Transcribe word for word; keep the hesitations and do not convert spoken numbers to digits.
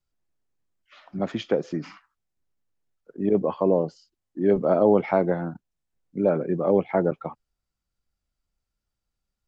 مفيش تأسيس. يبقى خلاص، يبقى أول حاجة. لا لا، يبقى أول حاجة الكهرباء.